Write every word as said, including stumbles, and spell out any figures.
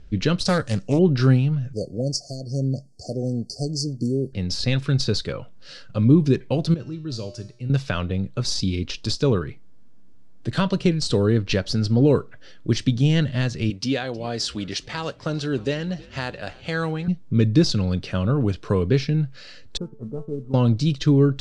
to jumpstart an old dream that once had him peddling kegs of beer in San Francisco, a move that ultimately resulted in the founding of C H Distillery. The complicated story of Jeppson's Malort, which began as a D I Y Swedish palate cleanser, then had a harrowing medicinal encounter with Prohibition, took a decade-long detour